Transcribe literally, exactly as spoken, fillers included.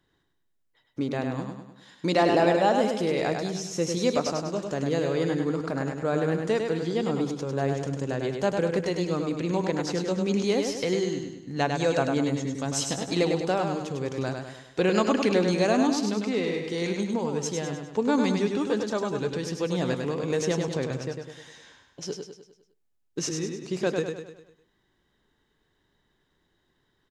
Mira, ¿no? Mira, la verdad es que aquí se sigue pasando hasta el día de hoy en algunos canales probablemente, pero yo ya no he visto, la he visto en tela abierta, pero ¿qué te digo? Mi primo que nació en dos mil diez, él la vio también en su infancia y le gustaba mucho verla, pero no porque le obligáramos, sino que, que él mismo decía, póngame en YouTube el Chavo del Ocho y se ponía a verlo, él le hacía mucha gracia. Sí, fíjate.